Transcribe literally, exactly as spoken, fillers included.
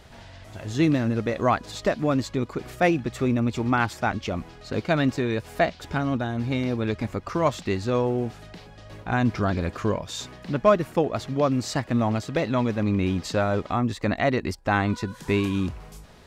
So zoom in a little bit. Right, so step one is to do a quick fade between them, which will mask that jump. So come into the effects panel down here. We're looking for cross dissolve and drag it across. Now by default, that's one second long. That's a bit longer than we need. So I'm just going to edit this down to be